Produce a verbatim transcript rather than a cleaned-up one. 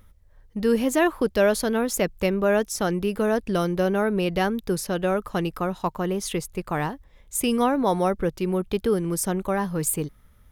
দুহেজাৰ সোতৰ চনৰ ছেপ্টেম্বৰত চণ্ডীগড়ত লণ্ডনৰ মেডাম তুছডৰ খনিকৰসকলে সৃষ্টি কৰা সিঙৰ মমৰ প্ৰতিমূৰ্তিটো উন্মোচন কৰা হৈছিল।